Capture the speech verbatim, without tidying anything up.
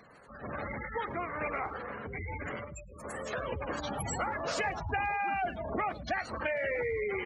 Ancestors, protect me!